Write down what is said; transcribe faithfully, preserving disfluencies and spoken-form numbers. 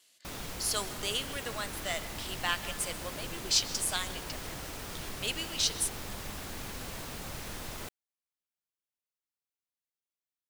So they were the ones that came back and said, well, maybe we should design it differently. Maybe we should